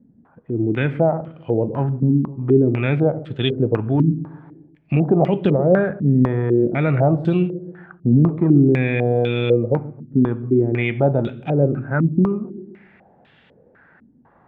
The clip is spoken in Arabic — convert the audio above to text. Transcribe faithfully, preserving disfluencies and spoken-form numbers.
مدافع هو الافضل بلا منازع في تاريخ ليفربول. ممكن نحط معاه ألان هانسن، وممكن نحط يعني بدل ألان هانسن